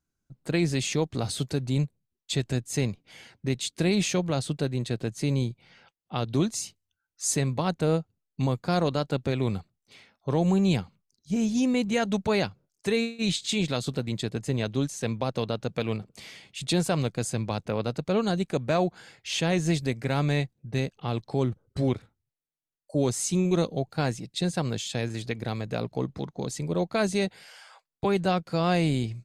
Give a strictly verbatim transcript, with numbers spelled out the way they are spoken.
treizeci și opt la sută din cetățeni. Deci treizeci și opt la sută din cetățenii adulți se îmbată măcar o dată pe lună. România e imediat după ea. treizeci și cinci la sută din cetățenii adulți se îmbată o dată pe lună. Și ce înseamnă că se îmbată o dată pe lună? Adică beau șaizeci de grame de alcool pur cu o singură ocazie. Ce înseamnă șaizeci de grame de alcool pur cu o singură ocazie? Păi dacă ai